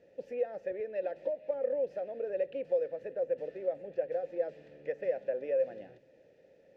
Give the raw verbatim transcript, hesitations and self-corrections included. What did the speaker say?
Rusia se viene la Copa Rusa. A nombre del equipo de Facetas Deportivas, muchas gracias. Que sea hasta el día de mañana.